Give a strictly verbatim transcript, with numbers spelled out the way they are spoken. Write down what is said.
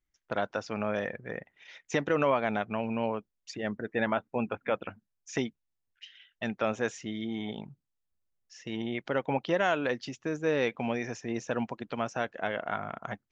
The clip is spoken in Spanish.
tratas uno de, de, siempre uno va a ganar, ¿no? Uno siempre tiene más puntos que otro. Sí, entonces sí, sí, pero como quiera, el, el chiste es de, como dices, sí, ser un poquito más ac- a- a-